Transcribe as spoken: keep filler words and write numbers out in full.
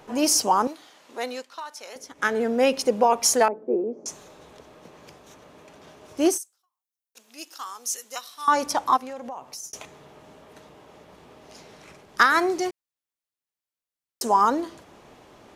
This one, when you cut it and you make the box like this, this becomes the height of your box. And this one,